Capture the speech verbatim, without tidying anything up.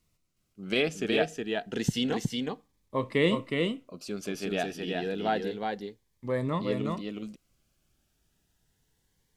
B sería, B sería Ricino. Ricino. Ok. Ok. Opción C sería, sería Lirio del Valle. del Valle. Bueno, y bueno. El, y el último.